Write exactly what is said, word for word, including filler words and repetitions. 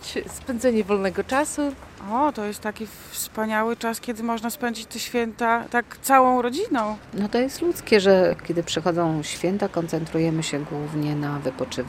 Spędzenie wolnego czasu. O, to jest taki wspaniały czas, kiedy można spędzić te święta tak całą rodziną. No to jest ludzkie, że kiedy przychodzą święta, koncentrujemy się głównie na wypoczywaniu.